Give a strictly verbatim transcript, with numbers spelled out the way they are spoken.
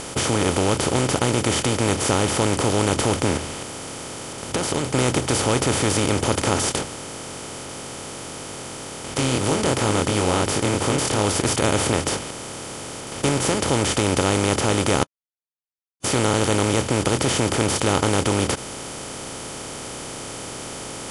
Schulverbot und eine gestiegene Zahl von Corona-Toten. Das und mehr gibt es heute für Sie im Podcast. Die Wunderkammer Bioart im Kunsthaus ist eröffnet. Im Zentrum stehen drei mehrteilige national renommierten britischen Künstler Anna Doumit